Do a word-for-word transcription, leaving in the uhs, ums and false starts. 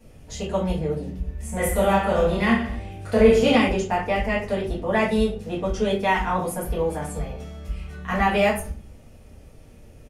šikovných ľudí. Sme skoro ako rodina, v ktorej vždy nájdeš parťáka, ktorý ti poradí, vypočuje ťa alebo sa s tebou zasmeje. A naviac,